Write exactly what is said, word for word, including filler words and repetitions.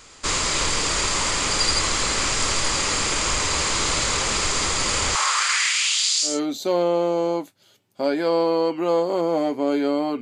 Sof Hayom Rav Hayon